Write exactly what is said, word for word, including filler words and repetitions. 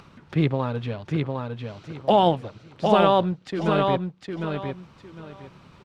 People out of jail. People out of jail. People all of them. Just all let all of them. Two million people. Two million people.